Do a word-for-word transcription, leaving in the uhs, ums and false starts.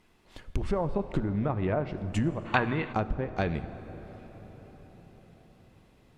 pour faire en sorte que le mariage dure année après année.